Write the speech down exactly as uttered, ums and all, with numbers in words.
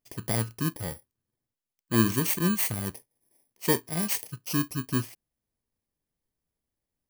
to dive deeper. With this insight, they asked G P T